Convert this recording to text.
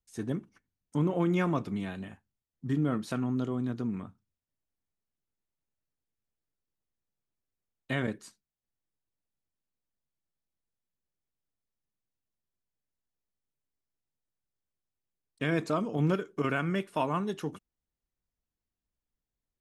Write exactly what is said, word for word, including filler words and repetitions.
istedim. Onu oynayamadım yani. Bilmiyorum, sen onları oynadın mı? Evet. Evet abi, onları öğrenmek falan da çok